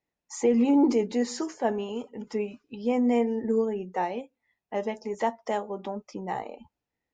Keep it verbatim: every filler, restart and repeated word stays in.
C'est l'une des deux sous-familles des Ienelluridae avec les Apterodontinae.